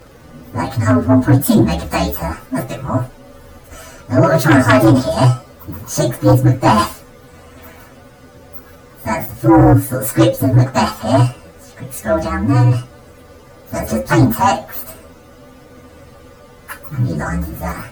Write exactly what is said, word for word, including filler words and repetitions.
like one point two meg of data, a bit more. And what we're trying to hide in here, Shakespeare's Macbeth. That's the four sort of scripts of Macbeth here. Just quick scroll down there. So that's just plain text. How many lines is that?